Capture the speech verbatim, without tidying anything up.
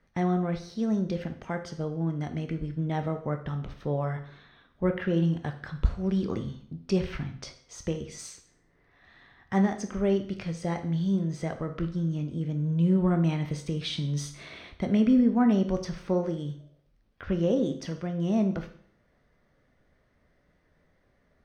And when we're healing different parts of a wound that maybe we've never worked on before, we're creating a completely different space. And that's great because that means that we're bringing in even newer manifestations that maybe we weren't able to fully create or bring in before.